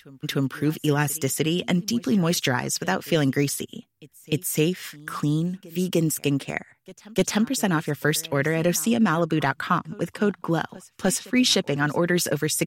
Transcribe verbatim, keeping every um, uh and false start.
to improve elasticity and deeply moisturize without feeling greasy. It's safe, clean, vegan skincare. Get ten percent off your first order at osea malibu dot com with code GLOW, plus free shipping on orders over sixty